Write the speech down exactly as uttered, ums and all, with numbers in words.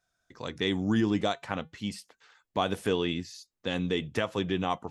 Like they really got kind of pieced by the Phillies. Then they definitely did not perform